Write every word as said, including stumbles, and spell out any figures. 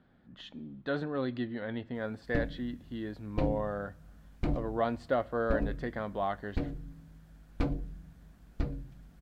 doesn't really give you anything on the stat sheet. He is more of a run stuffer and to take on blockers.